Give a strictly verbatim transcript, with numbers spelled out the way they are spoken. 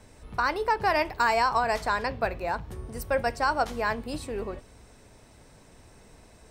पानी का करंट आया और अचानक बढ़ गया, जिस पर बचाव अभियान भी शुरू हो